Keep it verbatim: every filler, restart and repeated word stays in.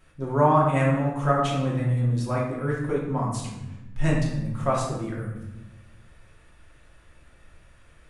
The raw animal crouching within him is like the earthquake monster, pent in the crust of the earth.